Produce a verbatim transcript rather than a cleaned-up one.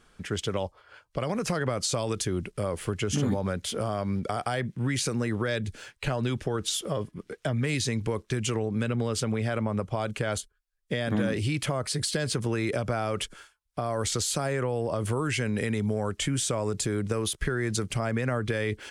interest at all. But I want to talk about solitude uh, for just mm. a moment. Um, I, I recently read Cal Newport's uh, amazing book, Digital Minimalism. We had him on the podcast, and mm. uh, he talks extensively about our societal aversion anymore to solitude, those periods of time in our day